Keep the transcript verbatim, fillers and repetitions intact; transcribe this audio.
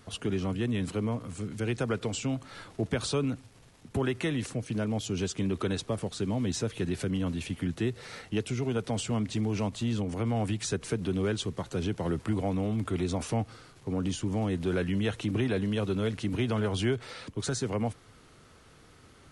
Lorsque les gens viennent, il y a une vraiment v- véritable attention aux personnes pour lesquels ils font finalement ce geste qu'ils ne connaissent pas forcément, mais ils savent qu'il y a des familles en difficulté. Il y a toujours une attention, un petit mot gentil. Ils ont vraiment envie que cette fête de Noël soit partagée par le plus grand nombre, que les enfants, comme on le dit souvent, aient de la lumière qui brille, la lumière de Noël qui brille dans leurs yeux. Donc ça, c'est vraiment...